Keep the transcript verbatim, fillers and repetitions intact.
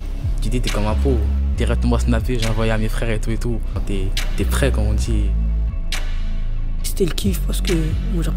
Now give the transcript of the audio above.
Tu dis, t'es comme un pro. Directement snappé, j'ai envoyé à mes frères et tout et tout. T'es prêt, comme on dit. C'était le kiff parce que moi,